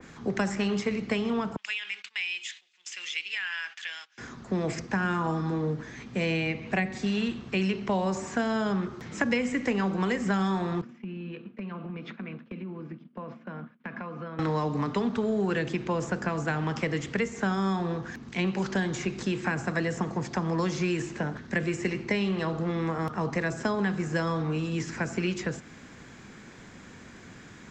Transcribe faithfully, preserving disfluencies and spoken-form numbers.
O paciente ele tem um acompanhamento médico com seu geriatra, com oftalmo, é, para que ele possa saber se tem alguma lesão, se tem algum medicamento que ele use que possa estar causando alguma tontura, que possa causar uma queda de pressão. É importante que faça avaliação com oftalmologista para ver se ele tem alguma alteração na visão e isso facilite a